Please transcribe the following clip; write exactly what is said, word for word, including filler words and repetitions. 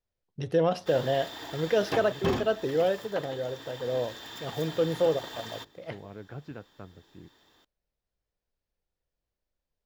似てましたよね。昔から聞いたらって言われてたのは言われてたけど、いや、本当にそうだったんだっそう、て。あれガチだったんだっていう。